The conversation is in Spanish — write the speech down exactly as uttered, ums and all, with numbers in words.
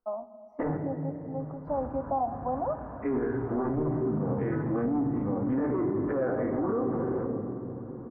No, sí, creo que sí lo he escuchado. ¿Y qué tal? ¿Bueno? Es buenísimo, es buenísimo. Mira que te aseguro